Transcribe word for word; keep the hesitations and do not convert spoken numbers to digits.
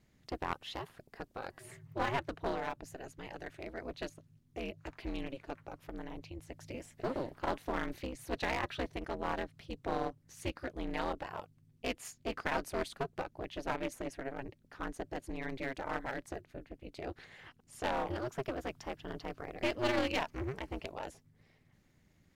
Devout Chef cookbooks. Well, I have the polar opposite as my other favorite, which is a, a community cookbook from the nineteen sixties Ooh. Called Forum Feasts, which I actually think a lot of people secretly know about. It's a crowdsourced cookbook, which is obviously sort of a concept that's near and dear to our hearts at Food fifty-two. So, and it looks like it was like typed on a typewriter. It literally, yeah, mm-hmm, I think it was.